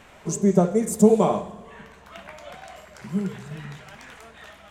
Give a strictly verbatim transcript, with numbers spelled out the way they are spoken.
Spielt hat Nils Thoma.